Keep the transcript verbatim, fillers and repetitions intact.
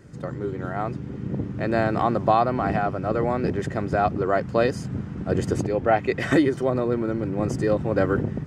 Start moving around. And then on the bottom I have another one that just comes out the right place. Uh, just a steel bracket. I used one aluminum and one steel, whatever.